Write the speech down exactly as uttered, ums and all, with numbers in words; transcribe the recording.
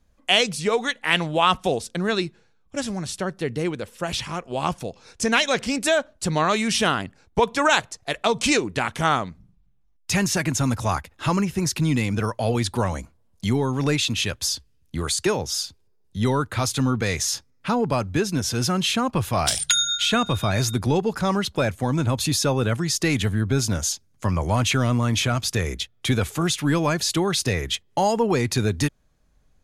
eggs, yogurt, and waffles. And really, who doesn't want to start their day with a fresh, hot waffle? Tonight, La Quinta, tomorrow you shine. Book direct at L Q dot com. Ten seconds on the clock. How many things can you name that are always growing? Your relationships, your skills, your customer base. How about businesses on Shopify? Shopify is the global commerce platform that helps you sell at every stage of your business. From the launch your online shop stage to the first real-life store stage, all the way to the... Di-